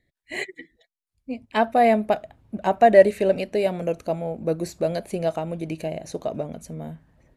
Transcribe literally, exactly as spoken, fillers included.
Apa yang pa- apa dari film itu yang menurut kamu bagus banget sehingga kamu jadi kayak suka banget sama?